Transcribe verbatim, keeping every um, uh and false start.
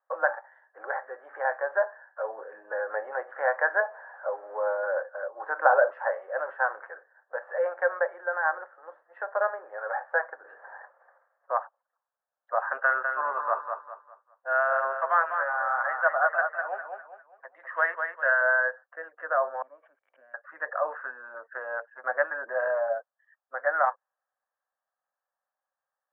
يقول لك الوحدة دي فيها كذا او المدينة دي فيها كذا او وتطلع لا مش حقيقي. انا مش هعمل كده، بس ايا كان بقى ايه اللي انا هعمله في النص دي شطارة مني، انا بحسها كده. صح صح انت اللي بتقوله ده صح صح صح. آه طبعا عايز ابقى قبلك اليوم اديك شويه سكيل كده او مهارات تفيدك قوي في في في مجال مجال